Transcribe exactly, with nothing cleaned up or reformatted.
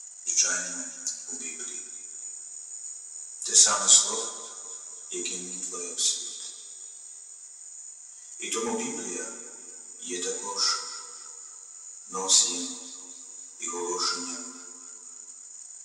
звичайно у Біблії. Те саме слово, яким він творив світ. І тому Біблія є також носієм і оголошенням